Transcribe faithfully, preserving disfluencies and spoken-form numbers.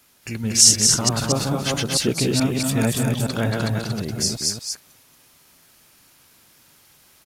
Regelmäßige Radfahrer, Spaziergänger, Pferde und Reiter unterwegs.